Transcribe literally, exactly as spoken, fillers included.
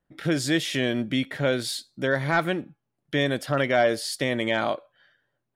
position because there haven't been a ton of guys standing out